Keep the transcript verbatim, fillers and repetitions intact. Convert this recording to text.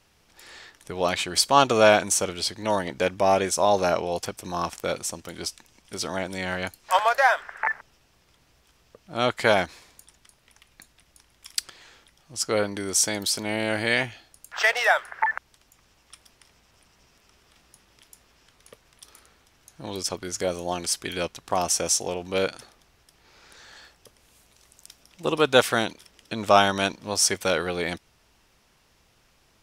they will actually respond to that instead of just ignoring it. Dead bodies, all that will tip them off that something just isn't right in the area. Okay. Let's go ahead and do the same scenario here. And we'll just help these guys along to speed up the process a little bit. A little bit different environment. We'll see if that really impacts.